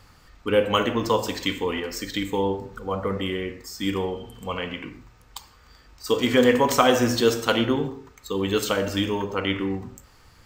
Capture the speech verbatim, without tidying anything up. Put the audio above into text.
We're at multiples of sixty-four here, sixty-four, one twenty-eight, zero, one ninety-two. So if your network size is just thirty-two, so we just write zero, thirty-two,